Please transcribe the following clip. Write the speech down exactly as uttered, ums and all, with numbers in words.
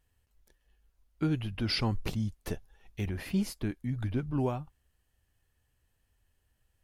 Eudes de Champlitte est le fils de Hugues de Blois.